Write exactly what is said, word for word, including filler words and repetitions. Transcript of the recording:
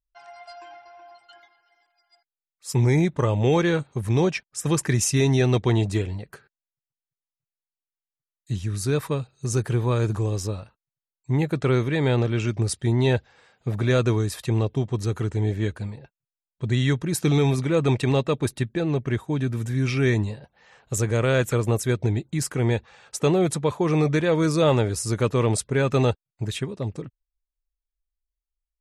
Сны про море в ночь с воскресенья на понедельник. Юзефа закрывает глаза. Некоторое время она лежит на спине, вглядываясь в темноту под закрытыми веками. Под ее пристальным взглядом темнота постепенно приходит в движение, загорается разноцветными искрами, становится похожа на дырявый занавес, за которым спрятано, да чего там только.